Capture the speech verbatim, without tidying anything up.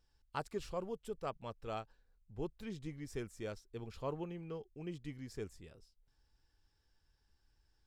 আজকের সর্বোচ্চ তাপমাত্রা বত্রিশ ডিগ্রি সেলসিয়াস এবং সর্বনিম্ন উনিশ ডিগ্রি সেলসিয়াস